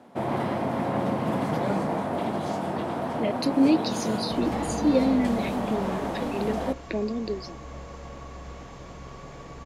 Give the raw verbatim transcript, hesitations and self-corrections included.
La tournée qui s'ensuit sillonne l'Amérique du Nord et l'Europe pendant deux ans.